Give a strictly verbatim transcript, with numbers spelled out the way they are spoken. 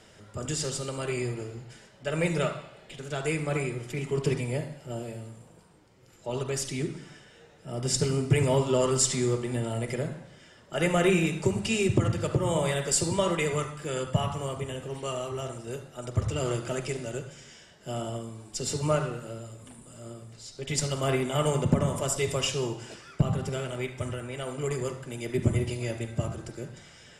பஞ்சு சார் சொன்ன மாதிரி ஒரு தர்மேந்திரா கிட்டத்தட்ட அதே மாதிரி ஒரு ஃபீல் கொடுத்துருக்கீங்க. All the best to you. This will bring all the laurels to you அப்படின்னு நான் நினைக்கிறேன். அதே மாதிரி கும்கி படத்துக்கு அப்புறம் எனக்கு சுகுமாருடைய ஒர்க் பார்க்கணும் அப்படின்னு எனக்கு ரொம்ப ஆவலாக இருந்தது. அந்த படத்தில் அவர் கலக்கியிருந்தார். ஸோ சுகுமார் வெற்றி சொன்ன மாதிரி நானும் இந்த படம் ஃபர்ஸ்ட் டே ஃபர்ஸ்ட் ஷோ பார்க்குறதுக்காக நான் வெயிட் பண்ணுறேன். மெயினாக உங்களுடைய ஒர்க் நீங்கள் எப்படி பண்ணியிருக்கீங்க அப்படின்னு பார்க்குறதுக்கு.